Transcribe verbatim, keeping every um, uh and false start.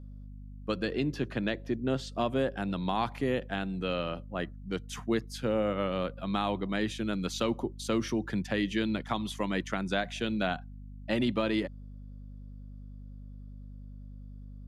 but the interconnectedness of it and the market and the like the Twitter amalgamation and the so- social contagion that comes from a transaction that anybody